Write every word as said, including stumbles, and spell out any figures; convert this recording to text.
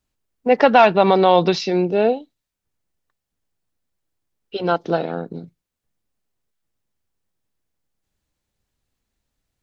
Ne kadar zaman oldu şimdi? Peanut'la yani.